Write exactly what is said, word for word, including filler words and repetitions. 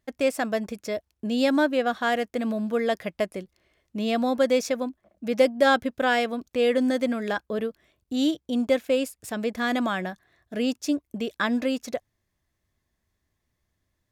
ത്തെ സംബന്ധിച്ച് നിയമവ്യവഹാരത്തിനു മുമ്പുള്ള ഘട്ടത്തിൽ നിയമോപദേശവും വിദഗ്ദ്ധാഭിപ്രായവും തേടുന്നതിനുള്ള ഒരു ഇ ഇന്റർഫേസ് സംവിധാനമാണ് റീച്ചിംഗ് ദി അൺറീച്ച്ഡ്.